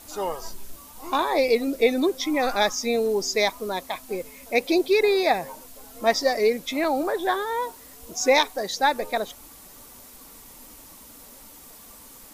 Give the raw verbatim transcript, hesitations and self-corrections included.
Pessoas. Ah, ele, ele não tinha assim o certo na carteira. É quem queria. Mas ele tinha uma já certas, sabe? Aquelas